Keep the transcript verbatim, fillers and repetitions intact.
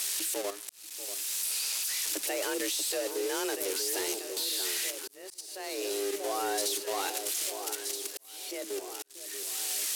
before. But they understood none of these things. This saying was what? Hidden.